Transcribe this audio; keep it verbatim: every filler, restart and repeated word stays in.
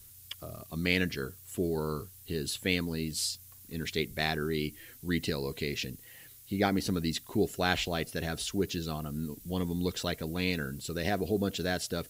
uh, a manager for his family's Interstate Battery retail location. He got me some of these cool flashlights that have switches on them. One of them looks like a lantern. So they have a whole bunch of that stuff.